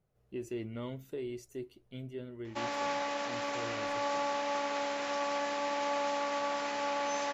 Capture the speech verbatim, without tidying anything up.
is a non-theistic Indian religion and philosophy.